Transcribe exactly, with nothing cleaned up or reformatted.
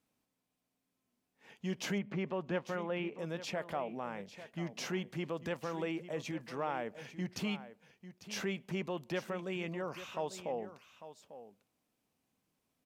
You treat people differently treat people in the checkout line. Checkout you treat line. people differently treat people as you drive. As you, you, drive. Te- you te- treat people differently treat people in your differently household. In your household.